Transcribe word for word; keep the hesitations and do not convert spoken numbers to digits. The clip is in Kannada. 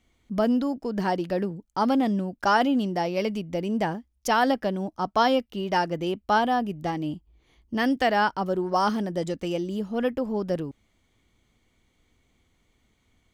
ಬಂದೂಕುಧಾರಿಗಳು ಅವನನ್ನು ಕಾರಿನಿಂದ ಎಳೆದಿದ್ದರಿಂದ ಚಾಲಕನು ಅಪಾಯಕ್ಕೀಡಾಗದೆ ಪಾರಾಗಿದ್ದಾನೆ, ನಂತರ ಅವರು ವಾಹನದ ಜೊತೆಯಲ್ಲಿ ಹೊರಟುಹೋದರು.